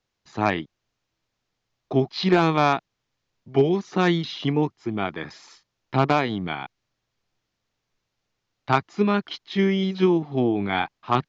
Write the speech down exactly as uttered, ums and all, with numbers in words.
さい。こちらは防災下妻です。ただいま竜巻注意情報が発